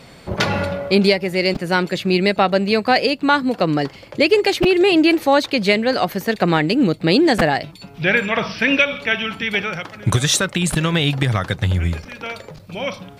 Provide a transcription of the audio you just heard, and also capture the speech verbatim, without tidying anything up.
India के ज़ेर इंतजाम कश्मीर में पाबंदियों का एक माह मुकम्मल, लेकिन कश्मीर में इंडियन फौज के जनरल ऑफिसर कमांडिंग मुतमईन नजर आए। गुज़िश्ता तीस दिनों में एक भी हलाकत नहीं हुई।